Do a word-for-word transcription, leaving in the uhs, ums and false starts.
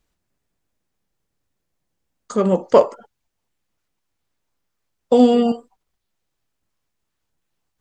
como pop. Un,